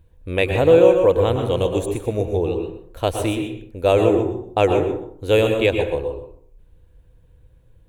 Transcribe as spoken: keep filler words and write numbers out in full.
মেঘালয়ৰ প্ৰধান জনগোষ্ঠীসমূহ হ'ল খাচী, গাৰো আৰু জয়ন্তীয়াসকল।